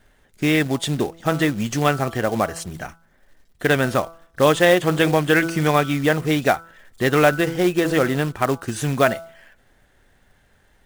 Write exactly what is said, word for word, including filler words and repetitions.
그의 모친도 현재 위중한 상태라고 말했습니다. 그러면서 러시아의 전쟁 범죄를 규명하기 위한 회의가 네덜란드 헤이그에서 열리는 바로 그 순간에